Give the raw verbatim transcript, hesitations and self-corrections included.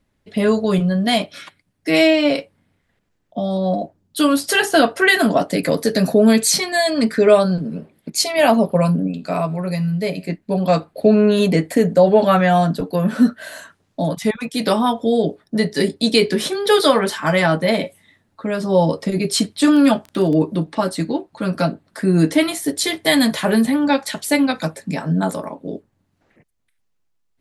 배우고 있는데 꽤 어, 좀 스트레스가 풀리는 것 같아. 이게 어쨌든 공을 치는 그런 취미라서 그런가 모르겠는데, 이게 뭔가 공이 네트 넘어가면 조금, 어, 재밌기도 하고, 근데 또 이게 또 힘 조절을 잘해야 돼. 그래서 되게 집중력도 높아지고, 그러니까 그 테니스 칠 때는 다른 생각, 잡생각 같은 게 안 나더라고.